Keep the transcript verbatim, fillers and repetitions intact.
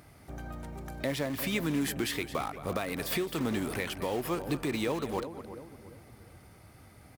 Er zijn vier menus beschikbaar, waarbij in het filtermenu rechtsboven de periode wordt